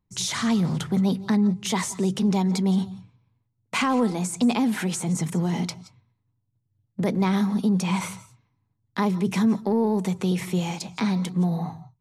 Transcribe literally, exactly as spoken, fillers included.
child when they unjustly condemned me. Powerless in every sense of the word. But now, in death, I've become all that they feared and more.